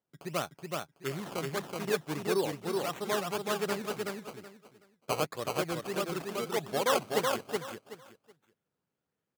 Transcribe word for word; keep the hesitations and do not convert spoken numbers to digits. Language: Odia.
ଏହି ସମ୍ପତ୍ତିରେ ପୂର୍ବରୁ ଅଳ୍ପରୁ ତାହା ଖର୍ଚ୍ଚ ମନ୍ତ୍ରୀ ବଡ଼ ବଡ଼ ଆଶ୍ଚର୍ଯ୍ୟ।